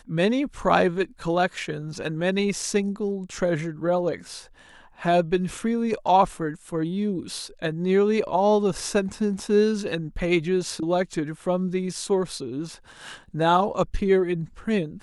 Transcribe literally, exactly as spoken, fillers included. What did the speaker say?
Many private collections and many single treasured relics have been freely offered for use, and nearly all the sentences and pages selected from these sources now appear in print